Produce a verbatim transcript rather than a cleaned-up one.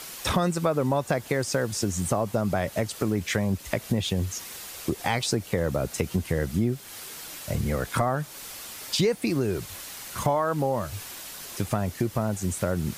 tons of other multi-care services. It's all done by expertly trained technicians who actually care about taking care of you and your car. Jiffy Lube, car more. To find coupons and start an